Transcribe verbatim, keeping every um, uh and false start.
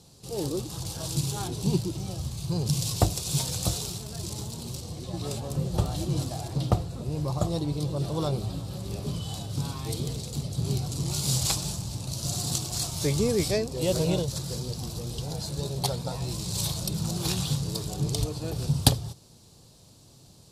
Ini bahannya dibikin pantulang. Tenggiri kan? Iya tenggiri. Sudah yang bilang tadi.